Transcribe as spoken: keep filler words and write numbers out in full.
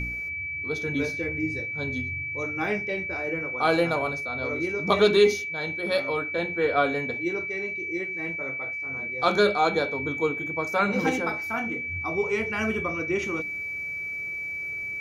West Indies West Indies है हाँ जी, और नाइन टेन पे आयरलैंड आयरलैंड अफगानिस्तान है, और ये लोग बांग्लादेश नाइन पे है और टेन पे आयरलैंड है। ये लोग कह रहे हैं कि एट नाइन पे अगर पाकिस्तान आ गया, अगर आ गया तो बिल्कुल, क्योंकि पाकिस्तान पाकिस्तान के अब वो एट नाइन में जो बांग्लादेश और